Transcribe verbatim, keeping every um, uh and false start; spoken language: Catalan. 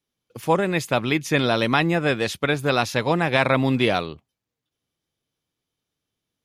Foren establits en l'Alemanya de després de la Segona Guerra Mundial.